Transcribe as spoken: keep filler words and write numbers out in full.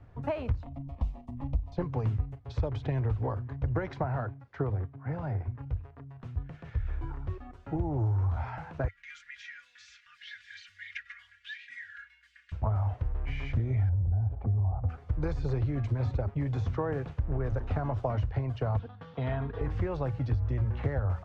Page. Simply substandard work. It breaks my heart, truly. Really? Ooh, that gives me chills. Obviously, there's some major problems here. Wow, she had messed you up. This is a huge misstep. You destroyed it with a camouflage paint job, and it feels like you just didn't care.